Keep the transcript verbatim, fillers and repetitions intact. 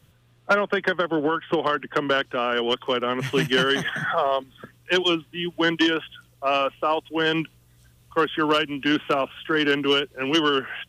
I don't think I've ever worked so hard to come back to Iowa, quite honestly, Gary. um, it was the windiest uh, south wind. Of course, you're riding due south straight into it, and we were